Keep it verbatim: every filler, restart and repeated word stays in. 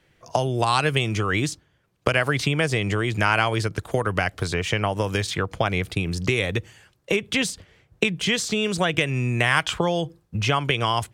a lot of injuries, but every team has injuries, not always at the quarterback position, although this year plenty of teams did. It just it just seems like a natural jumping off